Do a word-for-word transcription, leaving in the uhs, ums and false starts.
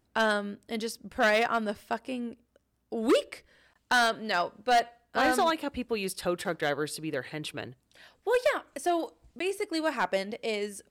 um, and just prey on the fucking weak. Um, no, but um, I just don't like how people use tow truck drivers to be their henchmen. Well, yeah. So basically, what happened is